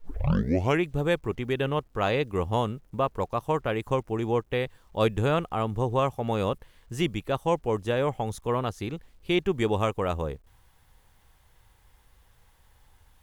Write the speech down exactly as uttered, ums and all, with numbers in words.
ব্যৱহাৰিকভাৱে প্ৰতিবেদনত প্ৰায়ে গ্ৰহণ বা প্ৰকাশৰ তাৰিখৰ পৰিৱৰ্তে অধ্যয়ন আৰম্ভ হোৱাৰ সময়ত, যি বিকাশৰ পৰ্যায়ৰ সংস্কৰণ আছিল, সেইটো ব্যৱহাৰ কৰা হয়।